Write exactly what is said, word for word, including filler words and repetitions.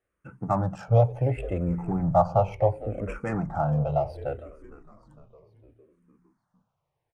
war mit schwer flüchtigen Kohlenwasserstoffen und Schwermetallen belastet.